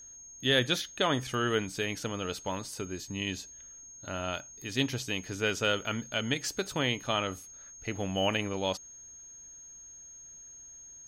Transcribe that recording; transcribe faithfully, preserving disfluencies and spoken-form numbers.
Yeah, just going through and seeing some of the response to this news uh, is interesting because there's a, a, a mix between kind of people mourning the loss